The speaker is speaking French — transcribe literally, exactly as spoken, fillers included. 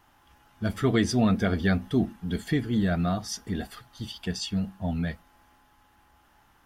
La floraison intervient tôt, de février à mars, et la fructification en mai.